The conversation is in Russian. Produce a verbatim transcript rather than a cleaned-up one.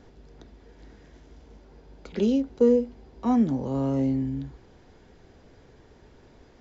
клипы онлайн